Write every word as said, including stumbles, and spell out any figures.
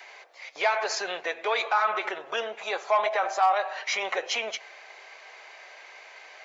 Iată, sunt de doi ani de când bântuie foametea în țară și încă cinci